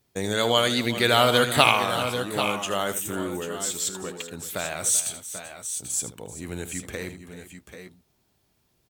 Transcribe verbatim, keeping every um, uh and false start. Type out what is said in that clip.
They don't want to even get out of their car. You want to drive through where it's just quick and fast and simple. Even if you pay